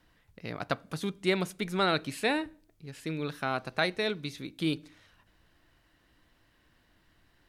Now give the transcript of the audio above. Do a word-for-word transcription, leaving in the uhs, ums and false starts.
אתה פשוט תהיה מספיק זמן על הכיסא, ישימו לך את הטייטל, בשביל, כי